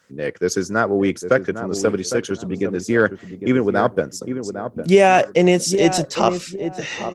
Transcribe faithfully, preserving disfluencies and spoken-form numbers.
Nick. This is not what we expected from the seventy-sixers to begin this year, even without Ben Simmons. Even without Ben. Yeah, and it's yeah, it's a tough. It's, it's a tough.